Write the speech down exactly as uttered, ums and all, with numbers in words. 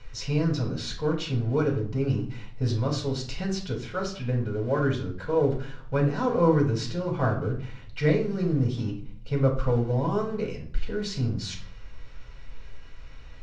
his hands on the scorching wood of a dinghy, his muscles tense to thrust it into the waters of the cove, when out over the still harbour, jangling in the heat, came a prolonged and piercing